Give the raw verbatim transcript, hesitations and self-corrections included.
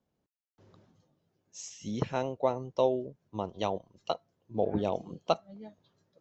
屎坑關刀文又唔得武又唔得